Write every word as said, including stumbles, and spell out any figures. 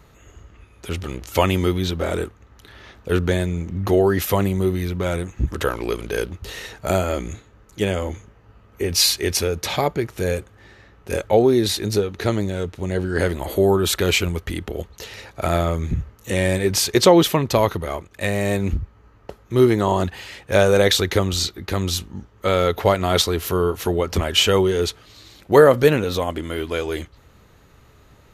There's been funny movies about it. There's been gory, funny movies about it. Return of the Living Dead. Um, you know, it's it's a topic that that always ends up coming up whenever you're having a horror discussion with people, um, and it's it's always fun to talk about. And moving on, uh, that actually comes comes uh, quite nicely for for what tonight's show is, where I've been in a zombie mood lately.